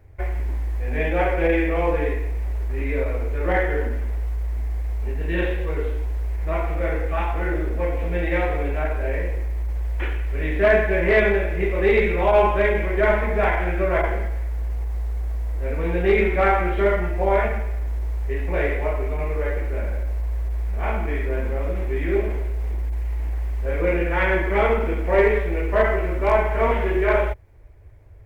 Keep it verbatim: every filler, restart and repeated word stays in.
And then that day, you know, the, the, uh, the record, the disc was not so very popular. There wasn't so many of them in that day. But he said to him that he believed that all things were just exactly as the record. That when the needle got to a certain point, it played what was on the record there. I believe that, brother. Do you? That when the time comes, the place and the purpose of God comes, it just